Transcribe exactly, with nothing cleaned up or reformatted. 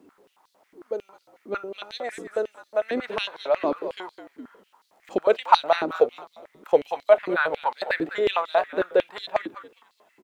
มันมันมันไม่มีมันมันไม่มีทางอื่นแล้วหรอคือผมว่าที่ผ่านมาผมผมผมก็ทำงานของผมได้เต็มที่แล้วนะเต็มเต็มที่เท่า